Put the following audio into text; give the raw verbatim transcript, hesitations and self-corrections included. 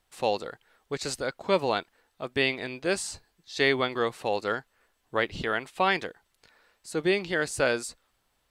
folder, which is the equivalent of being in this jwengrow folder right here in Finder. So being here says